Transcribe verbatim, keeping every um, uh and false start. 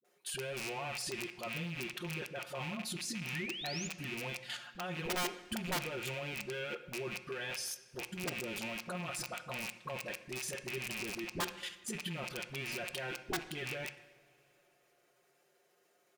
Tu vas voir si c'est des problèmes, des troubles de performance ou si vous voulez aller plus loin. En gros, tous vos besoins de WordPress, pour tous vos besoins, commencez par contacter Satellite W P. C'est une entreprise locale au Québec.